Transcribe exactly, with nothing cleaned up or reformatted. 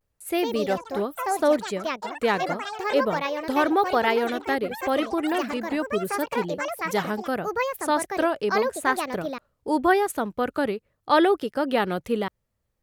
ସେ ବୀରତ୍ୱ, ଶୌର୍ଯ୍ୟ, ତ୍ୟାଗ ଏବଂ ଧର୍ମପରାୟଣତାରେ ପରିପୂର୍ଣ୍ଣ ଦିବ୍ୟ ପୁରୁଷ ଥିଲେ, ଯାହାଙ୍କର ଶସ୍ତ୍ର ଏବଂ ଶାସ୍ତ୍ର ଉଭୟ ସମ୍ପର୍କରେ ଅଲୌକିକ ଜ୍ଞାନ ଥିଲା।